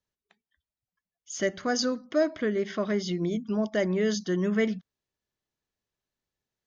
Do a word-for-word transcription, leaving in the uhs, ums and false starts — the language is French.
Cet oiseau peuple les forêts humides montagneuses de Nouvelle-Guinée.